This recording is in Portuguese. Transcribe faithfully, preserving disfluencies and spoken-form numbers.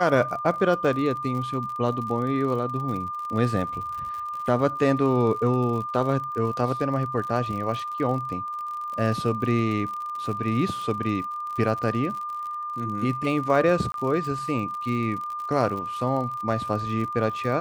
Cara, a pirataria tem o seu lado bom e o lado ruim. Um exemplo. Tava tendo. Eu tava, eu tava tendo uma reportagem, eu acho que ontem, é, sobre, sobre isso, sobre pirataria. E Uhum. tem várias coisas, assim, que, claro, são mais fáceis de piratear